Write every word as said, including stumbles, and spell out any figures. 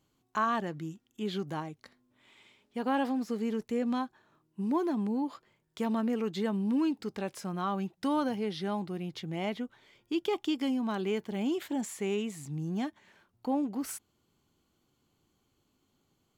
árabe e judaica. E agora vamos ouvir o tema Mon Amour, que é uma melodia muito tradicional em toda a região do Oriente Médio e que aqui ganha uma letra em francês minha com Gustavo.